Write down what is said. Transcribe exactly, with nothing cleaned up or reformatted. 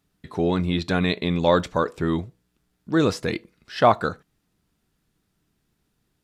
cool, and he's done it in large part through real estate. Shocker.